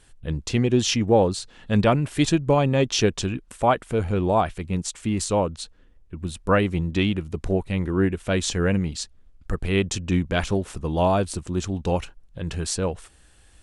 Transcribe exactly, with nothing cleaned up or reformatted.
and timid as she was, and unfitted by nature to fight for her life against fierce odds, it was brave indeed of the poor kangaroo to face her enemies, prepared to do battle for the lives of little Dot and herself.